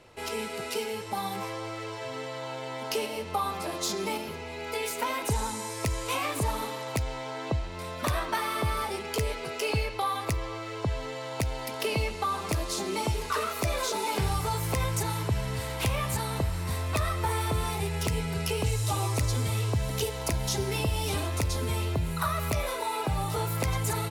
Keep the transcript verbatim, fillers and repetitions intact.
Keep, keep on, keep on touching me. These phantom hands on my body. Keep, keep on, keep on touching me. I feel the phantom hands on my body. Keep, keep on touching me. Keep touching me, touching me. I feel more of a phantom.